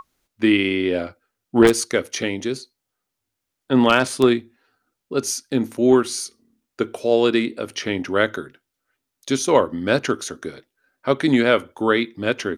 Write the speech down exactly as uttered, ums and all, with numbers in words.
the uh, risk of changes. And lastly, let's enforce the quality of change record, just so our metrics are good. How can you have great metrics